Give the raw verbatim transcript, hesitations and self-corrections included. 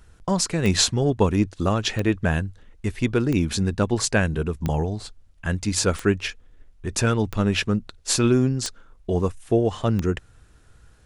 Ask any small-bodied, large-headed man if he believes in the double standard of morals, anti-suffrage, eternal punishment, saloons, or the four hundred